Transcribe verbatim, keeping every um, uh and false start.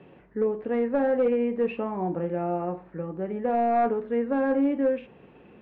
L'autre est vallée de chambre et la fleur de lilas, l'autre est vallée de chambre.